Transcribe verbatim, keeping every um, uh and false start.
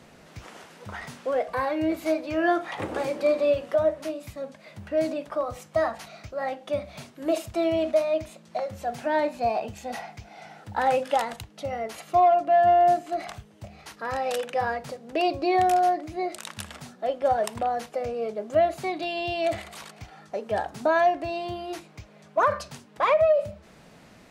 When I was in Europe, my daddy got me some pretty cool stuff, like uh, mystery bags and surprise eggs. I got Transformers, I got Minions, I got Monster University, I got Barbies. What? Barbies?